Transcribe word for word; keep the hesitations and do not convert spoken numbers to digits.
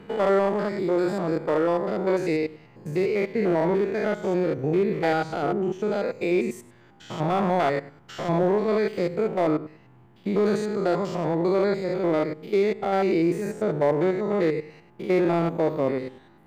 কলমে কি বলেছে আমাদের কলমে বলেছে যে একটি নববিদ্যাকার সমুদ্রের ভূমির ব্যাসার্ধ উচ্চতার এইচ সমান হয় সমগ্রতলের ক্ষেত্রফল কি বলেছে তো দেখো সমগ্রতলের ক্ষেত্রফল কে পাই এইচ স্কয়ার বর্গের করে এর মান কত হবে